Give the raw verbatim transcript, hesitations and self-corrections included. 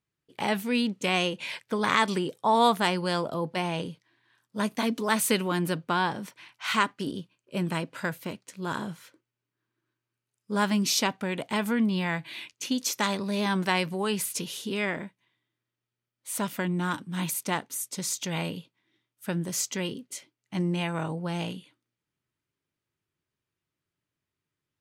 Every day, gladly all thy will obey, like thy blessed ones above, happy in thy perfect love. Loving shepherd ever near, teach thy lamb thy voice to hear. Suffer not my steps to stray from the straight and narrow way.